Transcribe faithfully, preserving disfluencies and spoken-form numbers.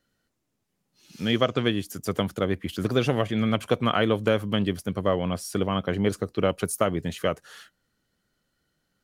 No i warto wiedzieć, co, co tam w trawie piszczy. Tylko też właśnie no, na przykład na Isle of Death będzie występowała u nas Sylwana Kazimierska, która przedstawi ten świat.